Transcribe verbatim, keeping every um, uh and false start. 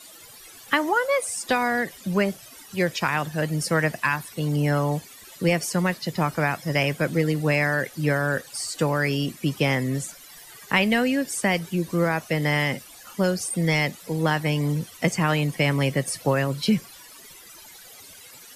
I want to start with your childhood and sort of asking you, we have so much to talk about today, but really where your story begins. I know you've said you grew up in a close-knit, loving Italian family that spoiled you.